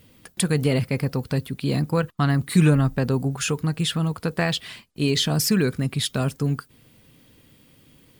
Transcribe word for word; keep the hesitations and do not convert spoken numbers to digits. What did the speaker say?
Csak a gyerekeket oktatjuk ilyenkor, hanem külön a pedagógusoknak is van oktatás, és a szülőknek is tartunk